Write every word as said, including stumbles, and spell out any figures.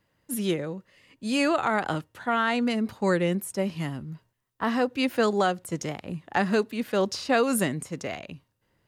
you. You are of prime importance to him. I hope you feel loved today. I hope you feel chosen today.